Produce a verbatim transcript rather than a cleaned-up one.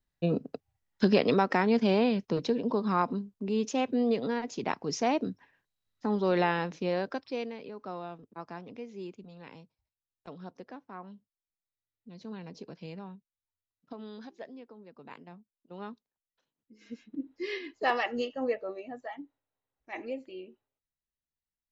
Thực hiện những báo cáo như thế, tổ chức những cuộc họp, ghi chép những ờ, chỉ đạo của sếp, xong rồi là phía cấp trên ờ, yêu cầu ờ, báo cáo những cái gì thì mình lại tổng hợp từ các phòng. Nói chung là nó chỉ có thế thôi, không hấp dẫn như công việc của bạn đâu, đúng không? Sao bạn nghĩ công việc của mình hấp dẫn? Bạn biết gì?